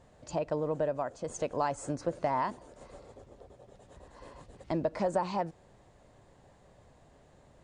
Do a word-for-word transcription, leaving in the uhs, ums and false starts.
Take a little bit of artistic license with that. And because I have